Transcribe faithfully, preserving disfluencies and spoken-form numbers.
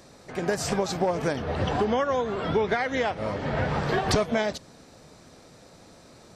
And that's the most important thing. Tomorrow, Bulgaria. Uh, tough match.